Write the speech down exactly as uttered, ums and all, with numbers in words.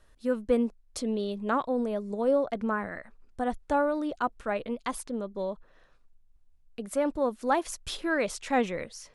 You have been to me not only a loyal admirer, but a thoroughly upright and estimable example of life's purest treasures.